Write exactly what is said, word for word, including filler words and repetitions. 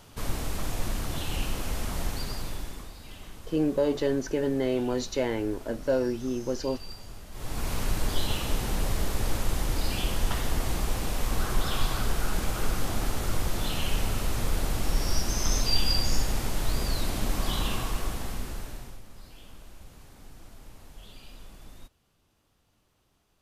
King Bojan's given name was Jang, though he was also